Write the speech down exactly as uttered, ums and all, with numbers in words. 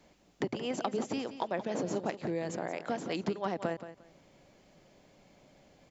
the thing is, obviously, all my friends also quite curious, alright, cause like you don't know what happened.